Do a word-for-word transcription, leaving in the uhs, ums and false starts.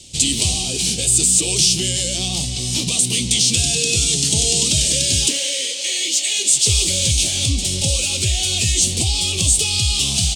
Die Wahl, es ist so schwer. Was bringt die schnelle Kohle her? Geh ich ins Dschungelcamp oder werd ich Pornostar?